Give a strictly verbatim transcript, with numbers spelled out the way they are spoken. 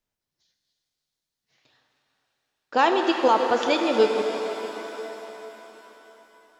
камеди клаб последний выпуск